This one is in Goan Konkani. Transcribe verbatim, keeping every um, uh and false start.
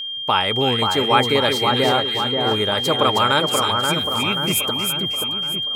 पांयभोंवडेचे वाटेर आशिल्ल्या कोयराच्या प्रमाणान सामकी वीट दिसता.